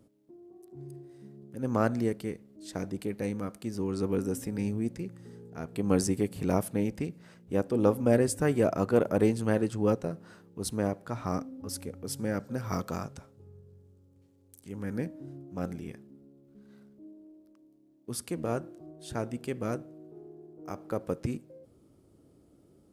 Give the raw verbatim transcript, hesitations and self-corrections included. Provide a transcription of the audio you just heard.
मैंने मान लिया कि शादी के टाइम आपकी ज़ोर ज़बरदस्ती नहीं हुई थी, आपकी मर्ज़ी के ख़िलाफ़ नहीं थी, या तो लव मैरिज था या अगर अरेंज मैरिज हुआ था उसमें आपका हाँ उसके उसमें आपने हाँ कहा था, ये मैंने मान लिया। उसके बाद शादी के बाद आपका पति